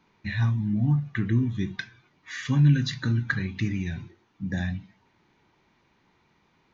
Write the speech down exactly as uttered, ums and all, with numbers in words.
have more to do with phonological criteria than